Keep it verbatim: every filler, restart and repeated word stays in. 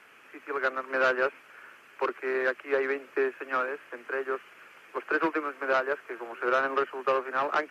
difícil ganar medallas porque aquí hay veinte señores, entre ellos los tres últimos medallas que, como se verá en el resultado final, han